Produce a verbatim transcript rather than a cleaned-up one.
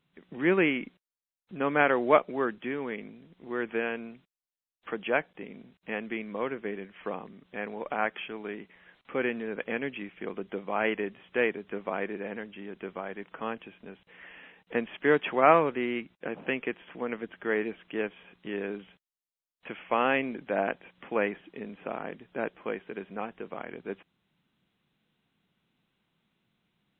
really, no matter what we're doing, we're then projecting and being motivated from, and will actually put into the energy field a divided state, a divided energy, a divided consciousness. And spirituality, I think it's one of its greatest gifts is to find that place inside, that place that is not divided, that's